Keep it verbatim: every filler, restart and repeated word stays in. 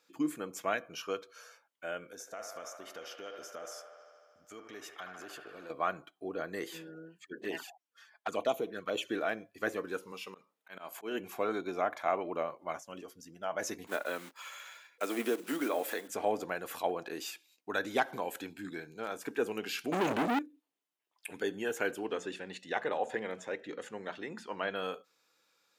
Prüfen im zweiten Schritt, ähm, ist das, was dich da stört, ist das wirklich an sich relevant oder nicht mhm. für dich? Ja. Also auch da fällt mir ein Beispiel ein, ich weiß nicht, ob ich das mal schon in einer vorherigen Folge gesagt habe oder war das neulich auf dem Seminar, weiß ich nicht mehr. Ähm, also wie wir Bügel aufhängen zu Hause, meine Frau und ich. Oder die Jacken auf den Bügeln. Ne? Also es gibt ja so eine geschwungene Bügel. Und bei mir ist halt so, dass ich, wenn ich die Jacke da aufhänge, dann zeigt die Öffnung nach links und meine